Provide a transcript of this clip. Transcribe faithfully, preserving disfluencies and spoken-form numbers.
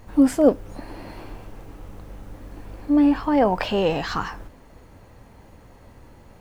รู้สึกไม่ค่อยโอเคค่ะ